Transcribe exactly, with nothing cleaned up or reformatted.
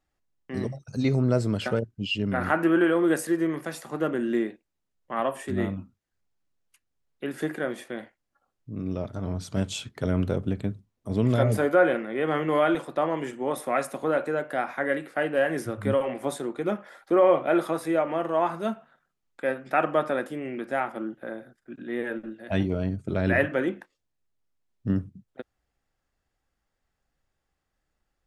اللي هو امم. ليهم لازمة شوية في الجيم كان يعني. حد بيقول لي الاوميجا ثلاثة دي ما ينفعش تاخدها بالليل، ما اعرفش ليه. لا ايه الفكره؟ مش فاهم. لا، أنا ما سمعتش الكلام ده قبل كده، أظن كان عادي. صيدلي انا جايبها منه وقال لي خطامه مش بوصفه، عايز تاخدها كده كحاجه ليك فايده يعني ذاكره ومفاصل وكده. قلت له اه. قال لي خلاص هي مره واحده. كانت انت عارف بقى ثلاثين بتاع في ال- في اللي هي ال- أيوه أيوه، في العلبة. العلبه دي. مم.